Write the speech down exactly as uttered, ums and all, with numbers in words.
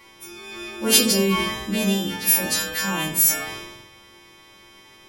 We can do many different kinds.